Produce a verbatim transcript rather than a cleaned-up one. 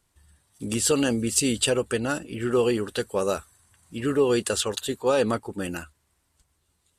Gizonen bizi-itxaropena hirurogei urtekoa da, hirurogeita zortzikoa emakumeena.